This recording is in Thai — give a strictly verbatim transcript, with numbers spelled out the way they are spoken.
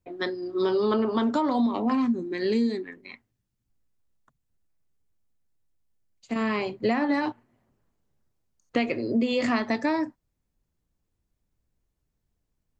มันมันมันมันก็ล้มเพราะว่าถนนมันลื่นอ่ะเนี่ยใช่แล้วแล้วแต่ก็ดีค่ะแต่ก็